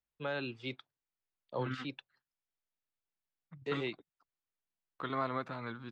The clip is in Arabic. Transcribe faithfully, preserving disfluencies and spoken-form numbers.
اسمها الفيتو او مم. الفيتو. ايه كل هي؟ كل معلوماتي عن الفيديو.